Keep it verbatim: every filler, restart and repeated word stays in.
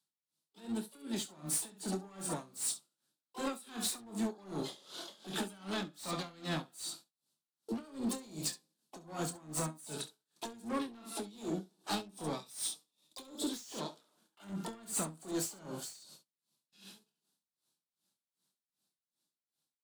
Then the foolish ones said to the wise ones, "Let us have some of your oil, because our lamps are going out." "No, indeed," the wise ones answered. "There is not enough for you and for us. Go to the shop and buy some for yourselves."